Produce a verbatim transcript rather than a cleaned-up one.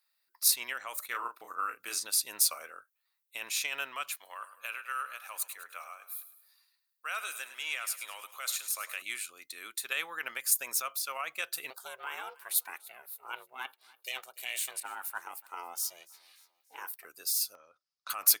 senior healthcare reporter at Business Insider, and Shannon Muchmore, editor at Healthcare Dive. Rather than me asking all the questions like I usually do, today we're going to mix things up so I get to include my own perspective on what the implications are for health policy after this uh, consequence.